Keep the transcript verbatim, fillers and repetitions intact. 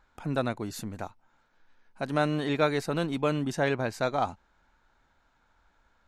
판단하고 있습니다. 하지만 일각에서는 이번 미사일 발사가